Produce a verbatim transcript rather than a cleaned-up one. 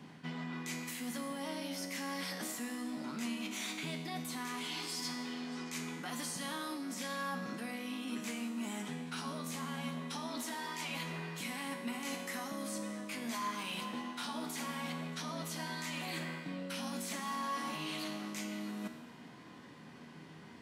Feel the waves cut through me, hypnotized by the sounds I'm breathing in. Hold tight, hold tight, chemicals collide. Hold tight, hold tight, hold tight.